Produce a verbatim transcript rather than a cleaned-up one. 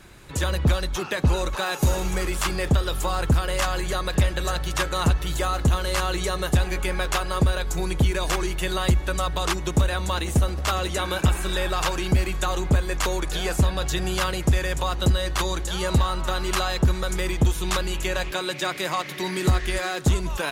जन गण जुटे गोर का कौम मेरी सीने तलवार खाने आलिया मैं कैंडला की जगह हथियार ठाने आलिया मैं जंग के मैदाना मेरा खून की रहोली खेला इतना बारूद पर हमारी संतालिया मैं असले लाहौरी मेरी दारू पहले तोड़ की है समझ नहीं आनी तेरे बात नए दौर की है मानदानी लायक मैं मेरी दुश्मनी के कल जाके हाथ तू मिला के आया जिनता